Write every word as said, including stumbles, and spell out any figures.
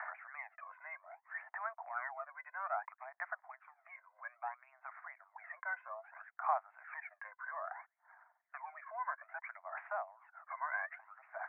first remains to us, namely, to inquire whether we do not occupy different points of view when by means of freedom we think ourselves as causes efficient a priori, and when we form our conception of ourselves from our actions as effects.